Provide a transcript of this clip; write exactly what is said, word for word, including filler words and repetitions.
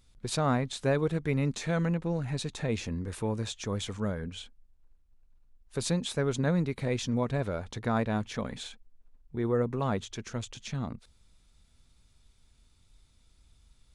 Besides, there would have been interminable hesitation before this choice of roads. For since there was no indication whatever to guide our choice, we were obliged to trust to chance.